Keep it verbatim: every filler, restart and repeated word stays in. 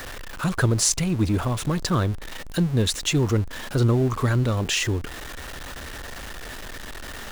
I'll come and stay with you half my time, and nurse the children, as an old grand-aunt should."